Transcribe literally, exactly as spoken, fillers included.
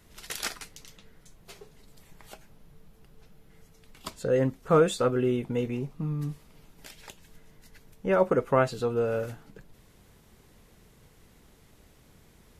So in post, I believe maybe, hmm, yeah, I'll put the prices of the,